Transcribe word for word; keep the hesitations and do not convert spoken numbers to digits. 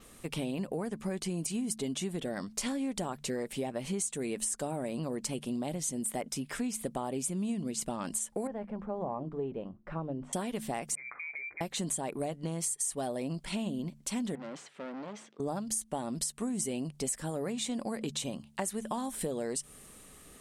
or the proteins used in Juvederm. Tell your doctor if you have a history of scarring or taking medicines that decrease the body's immune response or that can prolong bleeding. Common side effects: injection site redness, swelling, pain, tenderness, firmness, lumps, bumps, bruising, discoloration, or itching. As with all fillers,